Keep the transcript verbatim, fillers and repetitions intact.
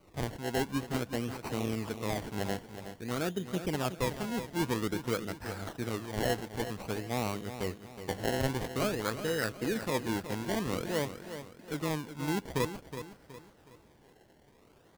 and so they do some of things change at the last minute. You know, and I've been thinking about this, and this we've alluded to it in the past, you know, why has it taken so long? And so, the whole on display right there at the Intel booth in Monroe. Well, they're going to new put